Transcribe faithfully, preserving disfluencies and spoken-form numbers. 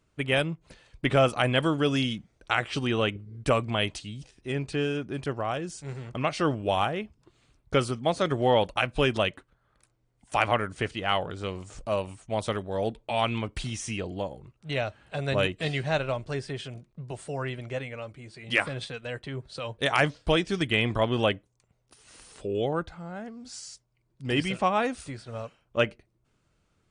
again, because I never really actually like dug my teeth into into Rise. Mm-hmm. I'm not sure why, because with Monster Hunter World, I've played like five hundred fifty hours of of Monster Hunter World on my P C alone. Yeah, and then like, and you had it on PlayStation before even getting it on P C. And yeah, you finished it there too. So yeah, I've played through the game probably like four times, maybe decent, five. Decent amount. Like,